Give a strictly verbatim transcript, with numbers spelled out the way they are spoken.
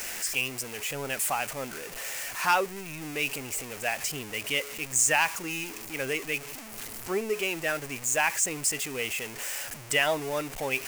games and they're chilling at five hundred. How do you make anything of that team? They get exactly, you know, they, they bring the game down to the exact same situation, down one point,